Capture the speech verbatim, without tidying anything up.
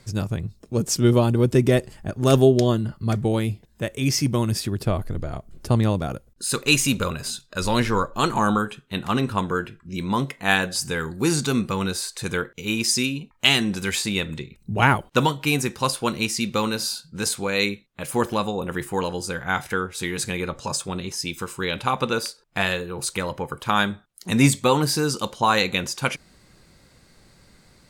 There's nothing. Let's move on to what they get at level one, my boy. That A C bonus you were talking about. Tell me all about it. So A C bonus. As long as you are unarmored and unencumbered, the monk adds their wisdom bonus to their A C and their C M D. Wow. The monk gains a plus one A C bonus this way at fourth level and every four levels thereafter. So you're just going to get a plus one A C for free on top of this, and it'll scale up over time. And these bonuses apply against touch